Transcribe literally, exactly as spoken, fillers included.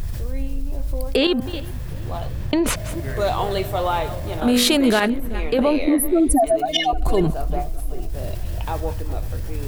three or four times. Like, but only for like, you know, machine gun. And then he went back to sleep, but I woke him up for good.